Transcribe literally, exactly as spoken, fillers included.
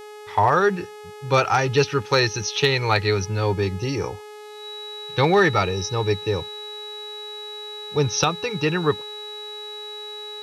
hard, but I just replaced its chain like it was no big deal. Don't worry about it, it's no big deal. When something didn't require